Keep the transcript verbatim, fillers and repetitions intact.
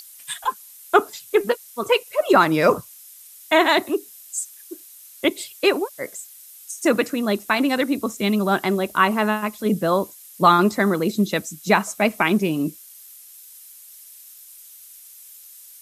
if the people take pity on you. And it, it works. So between like finding other people standing alone and like I have actually built long-term relationships just by finding